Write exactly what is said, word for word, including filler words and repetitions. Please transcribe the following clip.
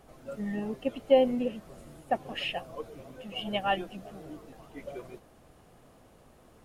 Le capitaine Lyrisse s'approcha du général Dubourg.